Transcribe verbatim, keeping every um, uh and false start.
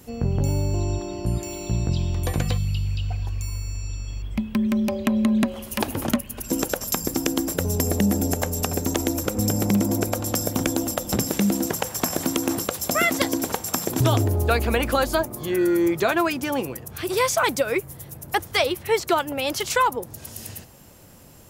Don't come any closer. You don't know what you're dealing with. Yes, I do. A thief who's gotten me into trouble.